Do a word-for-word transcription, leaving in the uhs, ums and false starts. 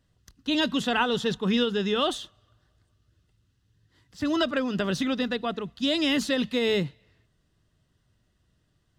¿Quién acusará a los escogidos de Dios? Segunda pregunta, versículo treinta y cuatro. ¿Quién es el que